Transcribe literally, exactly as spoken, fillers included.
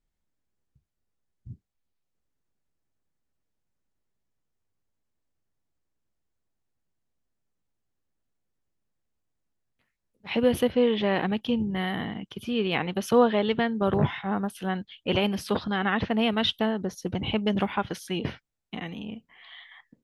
بحب أسافر أماكن آه، كتير يعني، بس هو غالبا بروح آه، مثلا العين السخنة. أنا عارفة إن هي مشتى بس بنحب نروحها في الصيف يعني.